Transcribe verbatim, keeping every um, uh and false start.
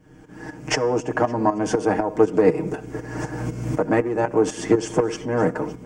chose to come among us as a helpless babe. But maybe that was his first miracle.